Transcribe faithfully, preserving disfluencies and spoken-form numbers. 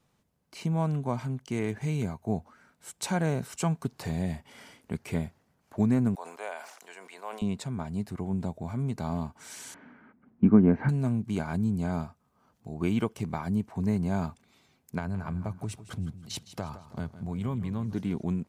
팀원과 함께 회의하고 수차례 수정 끝에 이렇게 보내는 건데 요즘 민원이 참 많이 들어온다고 합니다. 이거 예산 낭비 아니냐, 뭐 왜 이렇게 많이 보내냐, 나는 안 받고 싶은, 싶다, 뭐 이런 민원들이 온,